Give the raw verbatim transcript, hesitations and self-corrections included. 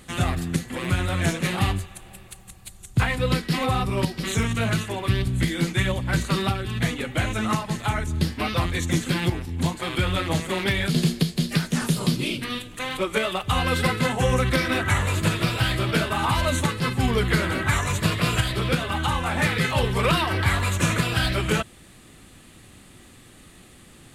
Dat, voor de men er erg in had. Eindelijk Quadro, zuchtte het volk. Vierendeel het geluid en je bent een avond uit. Maar dat is niet genoeg, want we willen nog veel meer. Cacophonie. We willen alles wat we horen kunnen. Alles tegelijk. We willen alles wat we voelen kunnen. Alles tegelijk. We willen alle herrie overal.